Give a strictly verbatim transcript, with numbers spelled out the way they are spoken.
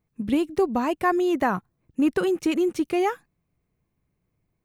Brake ᱫᱚ ᱵᱟᱭ ᱠᱟᱹᱢᱤᱭᱮᱫᱟ᱾ ᱱᱤᱛᱚᱜ ᱤᱧ ᱪᱮᱫ ᱤᱧ ᱪᱤᱠᱟᱹᱭᱟ?